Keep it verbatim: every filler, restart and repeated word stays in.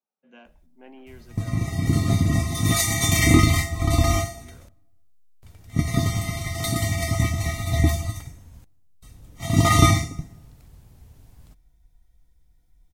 That many years ago.